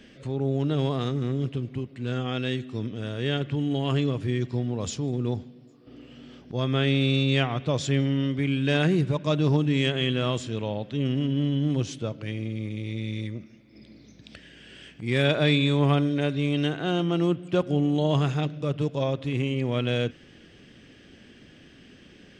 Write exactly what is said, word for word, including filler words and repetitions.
تكفرون وأنتم تتلى عليكم آيات الله وفيكم رسوله ومن يعتصم بالله فقد هدي إلى صراط مستقيم يا أيها الذين آمنوا اتقوا الله حق تقاته ولا